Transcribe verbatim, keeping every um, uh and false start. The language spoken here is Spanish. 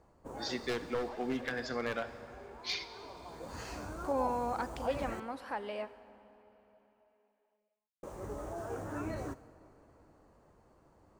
No sé si te lo ubicas de esa manera. O aquí le llamamos jalea.